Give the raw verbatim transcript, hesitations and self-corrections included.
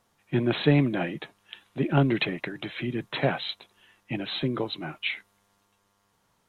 In the same night, The Undertaker defeated Test in a singles match.